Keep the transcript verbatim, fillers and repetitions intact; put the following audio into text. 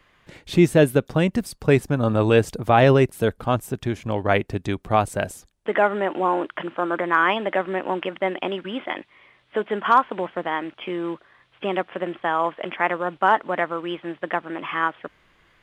She says the plaintiff's placement on the list violates their constitutional right to due process. The government won't confirm or deny, and the government won't give them any reason. So it's impossible for them to stand up for themselves and try to rebut whatever reasons the government has for